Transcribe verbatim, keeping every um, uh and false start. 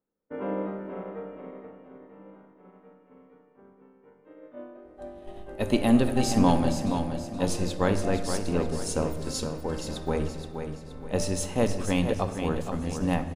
At the end of this moment, as his right leg steeled itself to support his weight, as his head craned upward from his neck,